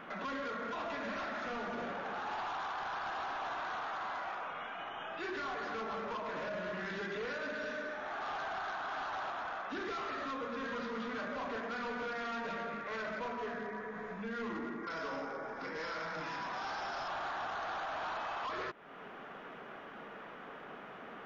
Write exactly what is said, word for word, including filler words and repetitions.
and break their fucking heads over. You guys know what fucking heavy music is. You guys know the difference between a fucking metal band and a fucking new metal band.